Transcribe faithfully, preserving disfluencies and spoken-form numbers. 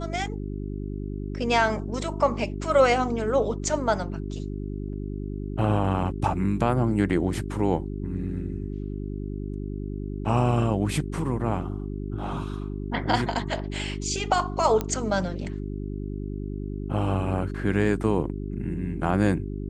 또는 그냥 무조건 백 퍼센트의 확률로 오천만 원 받기. 아, 반반 확률이 오십 퍼센트. 음, 아, 오십 퍼센트라. 아, 오십, 십억과 오천만 원이야. 아, 그래도, 음, 나는